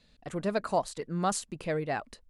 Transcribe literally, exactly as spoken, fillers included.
At whatever cost, it must be carried out.